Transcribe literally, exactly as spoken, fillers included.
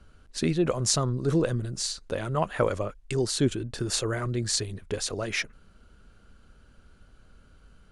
Seated on some little eminence, they are not, however, ill-suited to the surrounding scene of desolation.